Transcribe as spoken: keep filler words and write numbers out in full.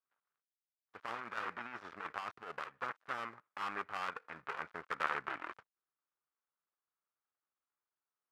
Defying Diabetes is made possible by Dexcom, Omnipod, and Dancing for Diabetes.